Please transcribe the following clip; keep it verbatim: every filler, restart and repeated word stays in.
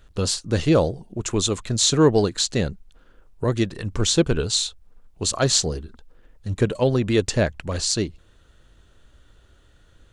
Thus the hill, which was of considerable extent, rugged and precipitous, was isolated, and could only be attacked by sea.